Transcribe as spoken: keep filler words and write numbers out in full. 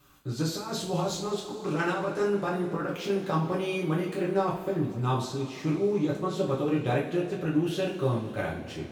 زٕساس وُہس منٛز کوٚر رناوتن پنٕنۍ پروڈکشن کمپنی منی کرنیکا فلمز ناوٕ سۭتۍ شروٗع یتھ منٛز سۄ بطور ڈایریکٹر تہٕ پروڈیوسر کٲم کران چھِ۔